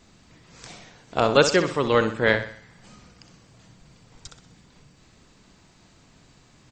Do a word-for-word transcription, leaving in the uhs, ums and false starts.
Uh, let's go before the Lord in prayer.